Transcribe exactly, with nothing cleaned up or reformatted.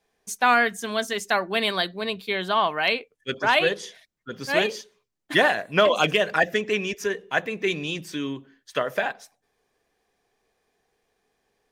starts and once they start winning, like winning cures all, right? Flip the right? switch. Flip the right? switch. Yeah. No, again, I think they need to, I think they need to start fast.